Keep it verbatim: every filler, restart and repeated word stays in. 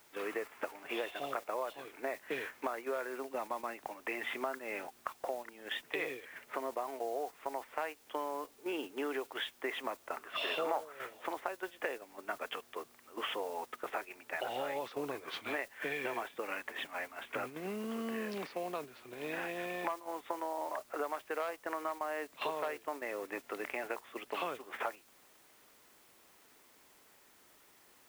それでったこの被害者の方はですね、まあ言われるがままにこの電子マネーを購入して、その番号をそのサイトに入力してしまったんですけれども、そのサイト自体がもうなんかちょっと嘘とか詐欺みたいなサイトでですね、騙し取られてしまいましたということで。そうなんですね。まあ、あのその騙してる相手の名前とサイト名をネットで検索するともうすぐ詐欺